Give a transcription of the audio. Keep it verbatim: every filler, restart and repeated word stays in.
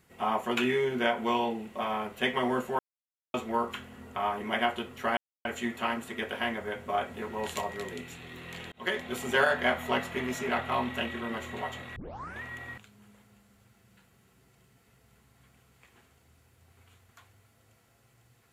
Uh, for you that will uh, take my word for it, it does work. Uh, you might have to try it a few times to get the hang of it, but it will solve your leaks. Okay, this is Eric at flex P V C dot com. Thank you very much for watching.